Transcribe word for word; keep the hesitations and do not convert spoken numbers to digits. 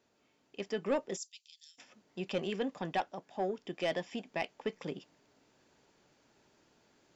If the group is big enough, you can even conduct a poll to gather feedback quickly.